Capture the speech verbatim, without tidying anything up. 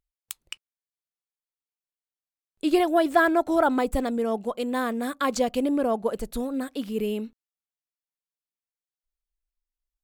igire gwa ithano kuhura maita na mirongo inana, anja yake ni mirongo itatu na igiri.